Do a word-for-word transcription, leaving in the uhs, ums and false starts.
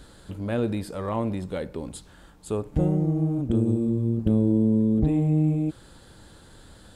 melodies around these guide tones. So